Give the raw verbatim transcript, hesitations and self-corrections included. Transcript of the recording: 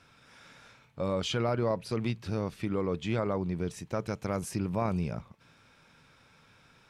Șelariu a absolvit filologia la Universitatea Transilvania.